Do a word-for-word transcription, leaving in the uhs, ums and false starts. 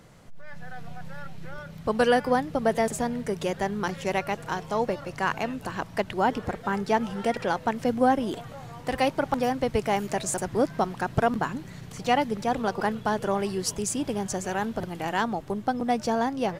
Pemberlakuan pembatasan kegiatan masyarakat atau P P K M tahap kedua diperpanjang hingga delapan Februari. Terkait perpanjangan P P K M tersebut, Pemkab Rembang secara gencar melakukan patroli justisi dengan sasaran pengendara maupun pengguna jalan yang